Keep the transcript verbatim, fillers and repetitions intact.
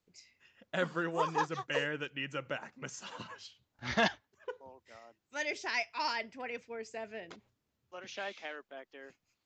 Everyone is a bear that needs a back massage. Oh god. Fluttershy on twenty-four seven. Fluttershy chiropractor.